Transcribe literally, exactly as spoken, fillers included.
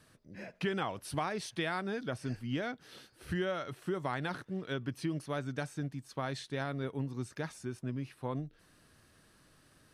Genau, zwei Sterne, das sind wir, für, für Weihnachten, äh, beziehungsweise das sind die zwei Sterne unseres Gastes, nämlich von